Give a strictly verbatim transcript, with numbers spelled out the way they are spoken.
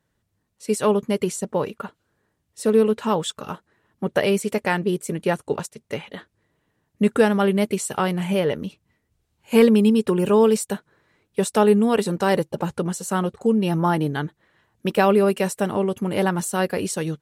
Siis ollut netissä poika. Se oli ollut hauskaa, mutta ei sitäkään viitsinyt jatkuvasti tehdä. Nykyään mä olin netissä aina Helmi. Helmi-nimi tuli roolista, josta olin nuorison taidetapahtumassa saanut kunnian maininnan, mikä oli oikeastaan ollut mun elämässä aika iso juttu.